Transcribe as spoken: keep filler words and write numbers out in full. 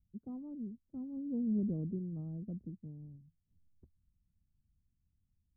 까만, 까만 동물이 어딨나 해가지고.